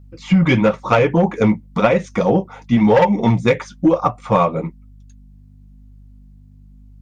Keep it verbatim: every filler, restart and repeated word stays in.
Züge nach Freiburg im Breisgau, die morgen um sechs Uhr abfahren.